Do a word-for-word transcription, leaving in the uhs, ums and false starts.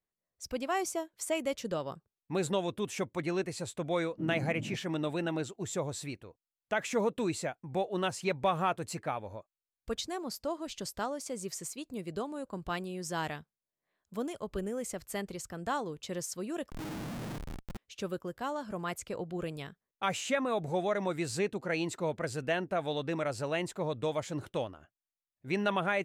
Сподіваюся, все йде чудово. Ми знову тут, щоб поділитися з тобою найгарячішими новинами з усього світу. Так що готуйся, бо у нас є багато цікавого. Почнемо з того, що сталося зі всесвітньо відомою компанією Zara. Вони опинилися в центрі скандалу через свою рекламу, що викликала громадське обурення. А ще ми обговоримо візит українського президента Володимира Зеленського до Вашингтона. Він намагається